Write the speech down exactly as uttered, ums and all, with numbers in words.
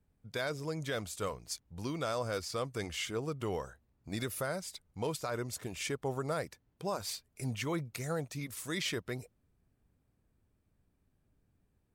Dazzling gemstones. Blue Nile has something she'll adore. Need it fast? Most items can ship overnight. Plus, enjoy guaranteed free shipping